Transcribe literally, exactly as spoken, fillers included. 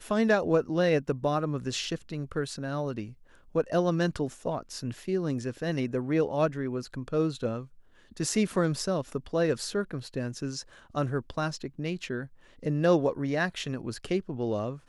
Find out what lay at the bottom of this shifting personality, what elemental thoughts and feelings, if any, the real Audrey was composed of, to see for himself the play of circumstances on her plastic nature and know what reaction it was capable of,